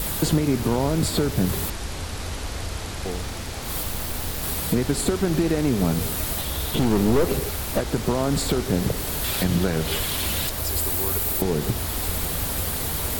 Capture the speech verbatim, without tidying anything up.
This made a bronze serpent. And if the serpent bit anyone, he would look at the bronze serpent and live. This is the word of the Lord.